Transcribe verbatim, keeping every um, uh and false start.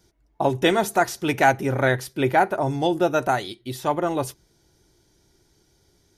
El tema està explicat i reexplicat amb molt de detall i s'obren les